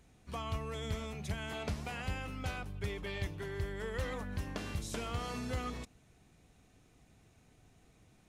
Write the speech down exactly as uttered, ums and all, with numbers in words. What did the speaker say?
Barroom trying to find my baby girl. Some drunk